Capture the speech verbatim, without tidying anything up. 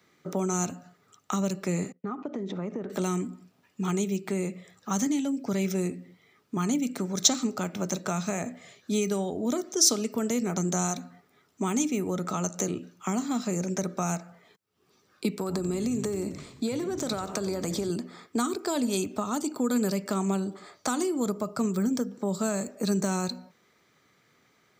போனார். அவருக்கு நாற்பத்தஞ்சு வயது இருக்கலாம். மனைவிக்கு அதனிலும் குறைவு. மனைவிக்கு உற்சாகம் காட்டுவதற்காக ஏதோ உரத்து சொல்லிக்கொண்டே நடந்தார். மனைவி ஒரு காலத்தில் அழகாக இருந்திருப்பார். இப்போது மெலிந்து எழுபது ராத்தல் எடையில் நாற்காலியை பாதி கூட நிறைக்காமல் தலை ஒரு பக்கம் விழுந்தது போக இருந்தார்.